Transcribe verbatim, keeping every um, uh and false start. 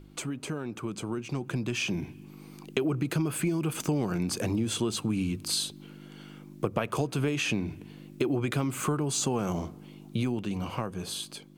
to return to its original condition, it would become a field of thorns and useless weeds. But by cultivation, it will become fertile soil, yielding a harvest.